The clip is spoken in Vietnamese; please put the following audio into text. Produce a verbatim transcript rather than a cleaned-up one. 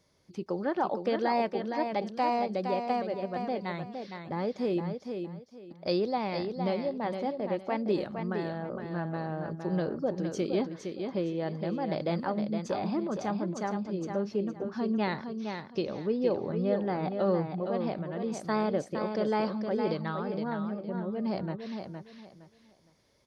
Thì cũng rất là ok la, cũng rất đánh ca đánh giá cao về cái vấn đề này. Đấy thì ý là nếu như mà xét về cái quan điểm mà mà mà phụ nữ của tụi chị á, thì nếu mà để đàn ông trả hết một trăm phần trăm thì đôi khi nó cũng hơi ngại. Kiểu ví dụ như là ừ mối quan hệ mà nó đi xa được thì ok la, không có gì để nói, đúng không? Nhưng cái mối quan hệ mà